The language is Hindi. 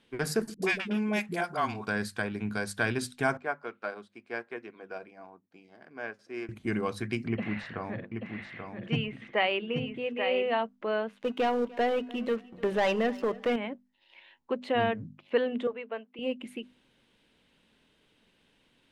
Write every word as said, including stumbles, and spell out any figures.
वैसे फिल्म में क्या काम होता है स्टाइलिंग का? स्टाइलिस्ट क्या क्या करता है? उसकी क्या क्या जिम्मेदारियां होती हैं? मैं ऐसे क्यूरियोसिटी के लिए पूछ रहा हूँ। जी, स्टाइलिंग के लिए आप अ, उसमें क्या होता है कि जो डिजाइनर्स होते हैं, कुछ हम्म। फिल्म जो भी बनती है किसी